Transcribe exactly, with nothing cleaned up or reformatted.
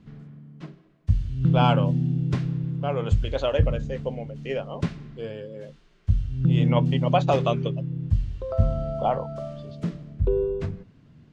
Claro, claro, lo explicas ahora y parece como mentira, ¿no? Eh, y no, y no ha pasado tanto, tanto. Claro.